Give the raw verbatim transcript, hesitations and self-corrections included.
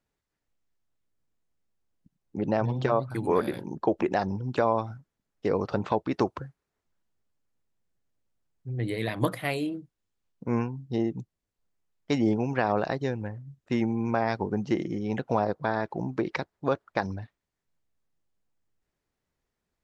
Việt Nam không cho, Nói chung bộ là điện, cục điện ảnh không cho, kiểu thuần phong mỹ tục ấy. mà vậy là mất hay. Ừ, thì cái gì cũng rào lã hết trơn mà. Phim ma của bên chị nước ngoài qua cũng bị cắt bớt cảnh mà.